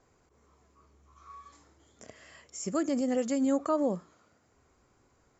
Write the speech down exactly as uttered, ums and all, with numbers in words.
сегодня день рождения у кого